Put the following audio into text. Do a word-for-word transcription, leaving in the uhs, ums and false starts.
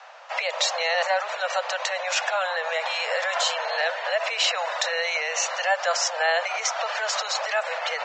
Wiecznie, zarówno w otoczeniu szkolnym, jak i rodzinnym. Lepiej się uczy, jest radosne, jest po prostu zdrowym dzieckiem.